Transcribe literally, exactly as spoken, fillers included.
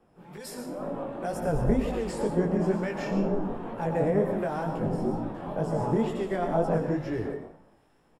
Wissen, dass das Wichtigste für diese Menschen eine helfende Hand ist. Das ist wichtiger als ein Budget.